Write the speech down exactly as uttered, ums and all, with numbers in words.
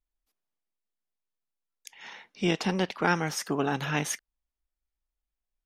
He attended grammar school and high school.